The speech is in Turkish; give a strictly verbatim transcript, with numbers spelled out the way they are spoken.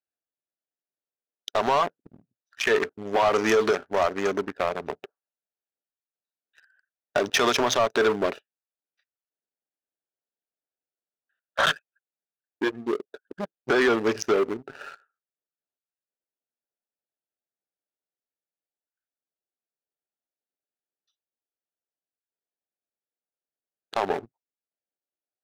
Ama şey vardiyalı, vardiyalı bir kahraman. Yani çalışma saatlerim var. Ne görmek isterdin? Tamam.